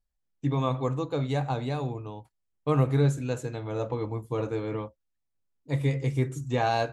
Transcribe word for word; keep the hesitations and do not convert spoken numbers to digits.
Tipo, me acuerdo que había, había uno, bueno, no quiero decir la escena en verdad porque es muy fuerte, pero es que, es que tú ya